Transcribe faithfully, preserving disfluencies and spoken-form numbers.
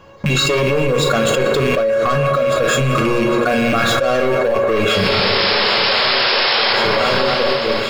The stadium was constructed by Hunt Construction Group and Mascaro Corporation.